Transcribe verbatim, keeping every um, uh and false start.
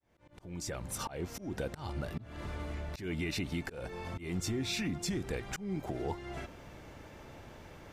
通向财富的大门。这也是一个连接世界的中国。